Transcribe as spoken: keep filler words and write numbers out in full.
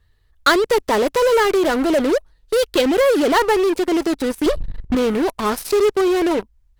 అంత తళతళలాడే రంగులను ఈ కెమెరా ఎలా బంధించగలదో చూసి నేను ఆశ్చర్యపోయాను!